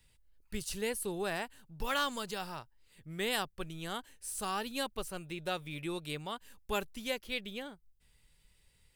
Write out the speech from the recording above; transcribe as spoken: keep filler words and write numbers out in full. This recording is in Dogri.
पिछले सोहै बड़ा मजा हा। में अपनियां सारियां पसंदीदा वीडियो गेमां परतियै खेढियां।